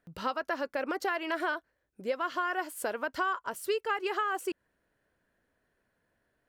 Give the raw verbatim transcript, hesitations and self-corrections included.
भवतः कर्मचारिणः व्यवहारः सर्वथा अस्वीकार्यः आसीत्।